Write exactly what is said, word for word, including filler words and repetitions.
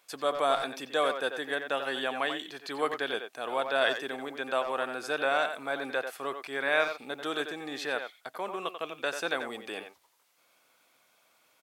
سببا أنت دوت تقدر غيامي تتوقدلت ترودا إترم وين دنداغورا نزلا مالن دات فروك كيرير ندولة النيجر أكون دون قلب دا سلام وين دين